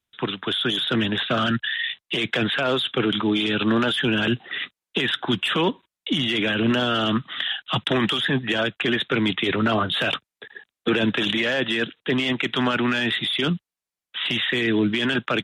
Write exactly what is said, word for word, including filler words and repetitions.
por supuesto ellos también estaban eh, cansados, pero el gobierno nacional escuchó y llegaron a, a puntos ya que les permitieron avanzar. Durante el día de ayer tenían que tomar una decisión, si se devolvían al parque